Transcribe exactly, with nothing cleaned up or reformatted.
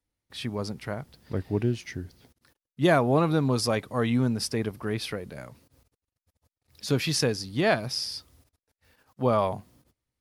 she wasn't trapped. Like, what is truth? Yeah, one of them was like, are you in the state of grace right now? So if she says yes, well,